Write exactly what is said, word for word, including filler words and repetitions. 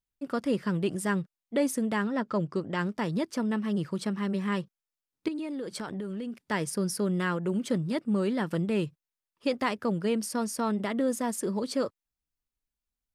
có thể khẳng định rằng đây xứng đáng là cổng cược đáng tải nhất trong năm hai nghìn không trăm hai mươi hai. Tuy nhiên, lựa chọn đường link tải Son Son nào đúng chuẩn nhất mới là vấn đề. Hiện tại cổng game Son Son đã đưa ra sự hỗ trợ